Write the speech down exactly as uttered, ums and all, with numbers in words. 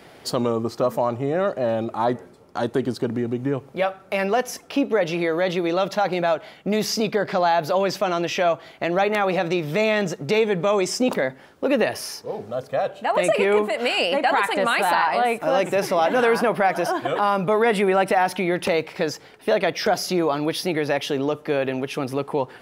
some of the stuff on here, and I I think it's going to be a big deal. Yep, and let's keep Reggie here. Reggie, we love talking about new sneaker collabs, always fun on the show. And right now we have the Vans David Bowie sneaker. Look at this. Oh, nice catch. That looks Thank like you. It can fit me. They that looks like my that. size. Like, I like this a lot. No, there was no practice. Yep. Um, but Reggie, we like to ask you your take, because I feel like I trust you on which sneakers actually look good and which ones look cool.